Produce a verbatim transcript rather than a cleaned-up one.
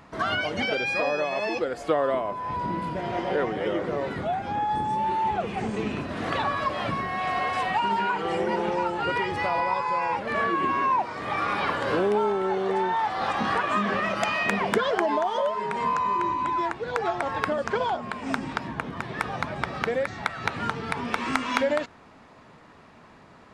Oh, you better start go, off. Man. You better start off. There we there go. You go. Ooh, look at these Palo Alto. Ooh. Go, Ramon. He did real well off the curve. Come on. Finish. Finish.